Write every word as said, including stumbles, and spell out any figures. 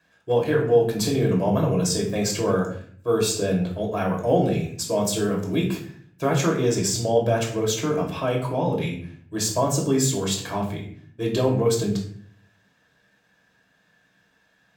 Well, here, we'll continue in a moment. I want to say thanks to our first and our only sponsor of the week. Thrasher is a small batch roaster of high quality, responsibly sourced coffee. They don't roast in